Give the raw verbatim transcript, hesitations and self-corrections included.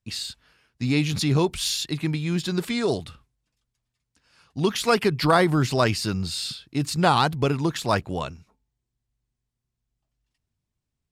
The agency hopes it can be used in the field. Looks like a driver's license. It's not, but it looks like one.